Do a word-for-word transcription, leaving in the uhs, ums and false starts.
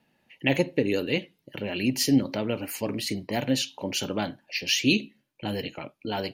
En aquest període es realitzen notables reformes internes conservant, això sí, la decoració.